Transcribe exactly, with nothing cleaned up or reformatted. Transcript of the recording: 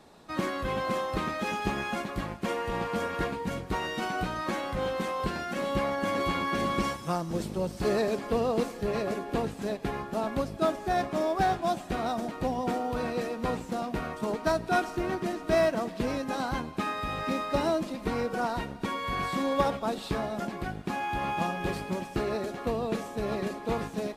Vamos torcer, torcer, torcer, vamos torcer com emoção, com emoção. Sou da torcida esmeraldina, que cante e vibra sua paixão. Vamos torcer, torcer, torcer,